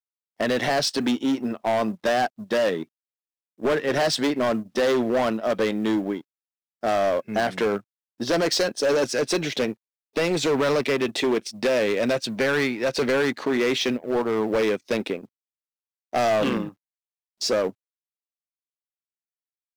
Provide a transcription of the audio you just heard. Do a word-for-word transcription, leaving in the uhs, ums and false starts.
and it has to be eaten on that day. What it has to be eaten on day one of a new week. Uh, mm-hmm. After, does that make sense? That's that's interesting. Things are relegated to its day, and that's very that's a very creation order way of thinking. Um, mm. So,